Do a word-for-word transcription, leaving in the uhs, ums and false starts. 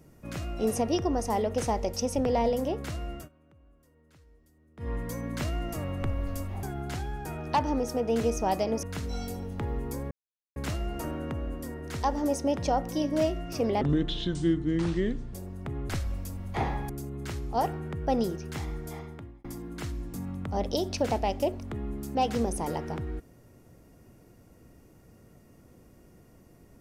इन सभी को मसालों के साथ अच्छे से मिला लेंगे। अब हम इसमें देंगे स्वाद अनुसार। अब हम इसमें चॉप किए हुए शिमला मिर्च दे देंगे और पनीर और एक छोटा पैकेट मैगी मसाला का।